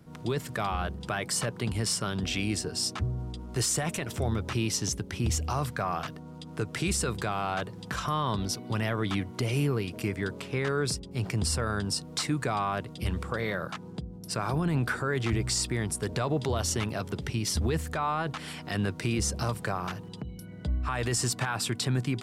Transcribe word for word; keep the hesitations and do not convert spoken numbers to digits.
with God by accepting his son, Jesus. The second form of peace is the peace of God. The peace of God comes whenever you daily give your cares and concerns to God in prayer. So I want to encourage you to experience the double blessing of the peace with God and the peace of God. Hi, this is Pastor Timothy